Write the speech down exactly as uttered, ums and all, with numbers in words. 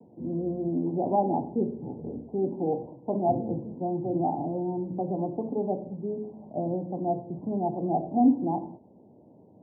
działania typu, typu pomiar zwężenia poziomu cukru we krwi, pomiar ciśnienia, pomiar tętna,